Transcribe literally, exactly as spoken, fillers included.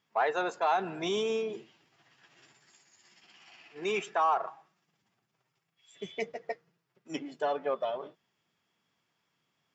भाई साहब इसका है नी नी स्टार। नी स्टार क्या होता है भाई?